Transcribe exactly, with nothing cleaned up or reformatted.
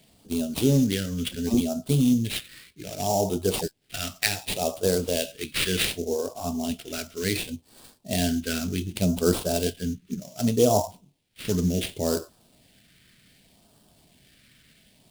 be on Zoom, you're going to be on Teams, you know, all the different uh, apps out there that exist for online collaboration. And uh, we become versed at it. And, you know, I mean, they all, for the most part,